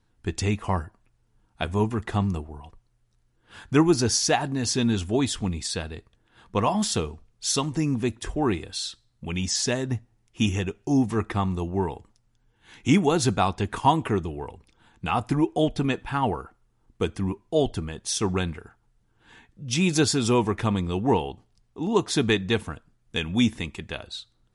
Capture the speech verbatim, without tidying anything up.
But take heart, I've overcome the world." There was a sadness in his voice when he said it, but also something victorious when he said he had overcome the world. He was about to conquer the world, not through ultimate power, but through ultimate surrender. Jesus' overcoming the world looks a bit different than we think it does.